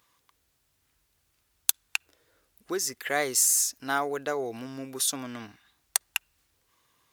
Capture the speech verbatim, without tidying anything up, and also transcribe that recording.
Wosi Christ na woda wɔ mo bosom no mu.